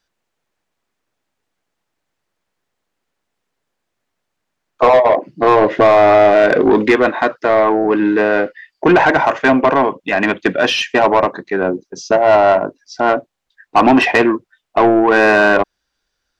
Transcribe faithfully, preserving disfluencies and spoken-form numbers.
اه اه ف والجبن حتى وال كل حاجة حرفيا بره يعني ما بتبقاش فيها بركة كده، بتحسها تحسها طعمها مش حلو، او